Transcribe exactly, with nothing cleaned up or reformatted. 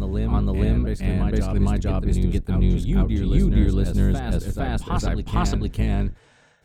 the limb, on the limb, basically, my, basically job my job is to get the news out to you, dear listeners, as fast as I possibly can.